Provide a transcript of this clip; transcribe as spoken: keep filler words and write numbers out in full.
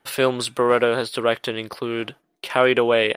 Films Barreto has directed include "Carried Away"